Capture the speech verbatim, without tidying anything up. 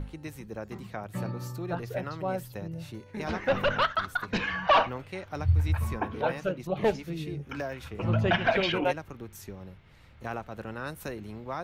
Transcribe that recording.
chi desidera dedicarsi allo studio dei fenomeni estetici e alla pratica artistica, nonché all'acquisizione dei metodi specifici della ricerca e della produzione, e alla padronanza dei linguaggi